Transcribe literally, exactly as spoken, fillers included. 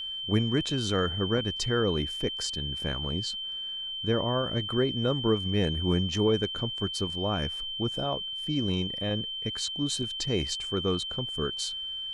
When riches are hereditarily fixed in families, there are a great number of men who enjoy the comforts of life without feeling an exclusive taste for those comforts.